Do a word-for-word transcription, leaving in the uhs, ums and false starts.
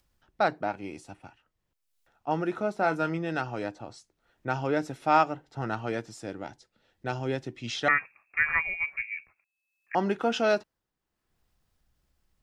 بعد بقیه سفر. آمریکا سرزمین نهایت هاست. نهایت فقر تا نهایت ثروت. نهایت پیشرفت. آمریکا شاید